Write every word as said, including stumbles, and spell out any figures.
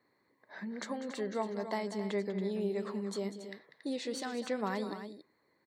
横冲直撞地带进这个迷离的空间，意识像一只蚂蚁，